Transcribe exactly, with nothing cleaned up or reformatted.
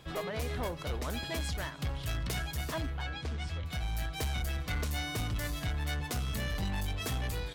Promenade Hall got a one-place lounge and balance.